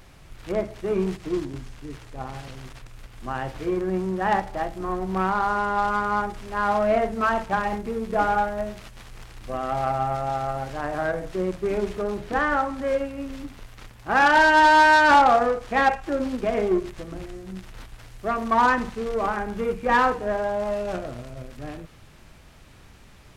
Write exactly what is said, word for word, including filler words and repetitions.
It seemed to disguise my feelings at that moment. Now is my time to die. But I heard the bugle sounding. Our captain gave command. From arms to arms he shouted.